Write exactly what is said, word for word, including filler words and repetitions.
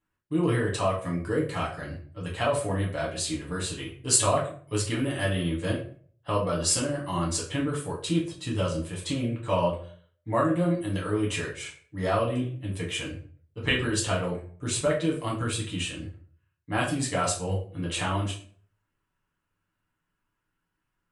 We will hear a talk from Greg Cochran of the California Baptist University. This talk was given at an event held by the Center on September fourteenth, two thousand fifteen, called Martyrdom in the Early Church, Reality and Fiction. The paper is titled Perspective on Persecution, Matthew's Gospel and the Challenge